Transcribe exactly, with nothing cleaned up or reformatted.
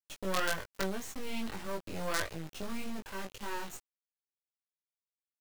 for, for listening. I hope you are enjoying the podcast.